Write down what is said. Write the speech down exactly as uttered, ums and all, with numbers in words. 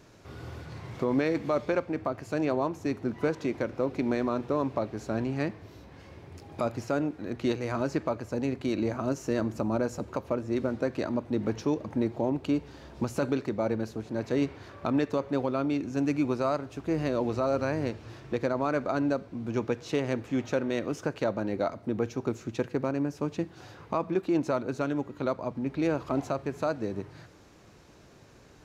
तो मैं एक बार फिर अपने पाकिस्तानी आवाम से एक रिक्वेस्ट ये करता हूँ कि मैं मानता हूँ हम पाकिस्तानी हैं, पाकिस्तान के लिहाज से पाकिस्तानी के लिहाज से हम हमारा सबका फ़र्ज़ ये बनता है कि हम अपने बच्चों अपने कौम की मुस्तक़बिल के बारे में सोचना चाहिए। हमने तो अपने ग़ुलामी ज़िंदगी गुजार चुके हैं और गुजार रहे हैं, लेकिन हमारे अंदर जो बच्चे हैं फ्यूचर में उसका क्या बनेगा, अपने बच्चों के फ्यूचर के बारे में सोचें। आप लोग इन ज़ालिमों के ख़िलाफ़ आप निकलिए, खान साहब के साथ दे दें।